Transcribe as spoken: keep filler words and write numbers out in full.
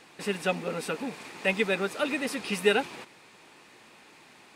यसरी जम्प गर्न सकौँ। Thank you very much. अलिकति यसो खिचिदिएर